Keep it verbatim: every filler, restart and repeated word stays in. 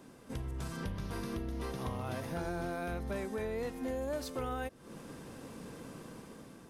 I have a witness bright.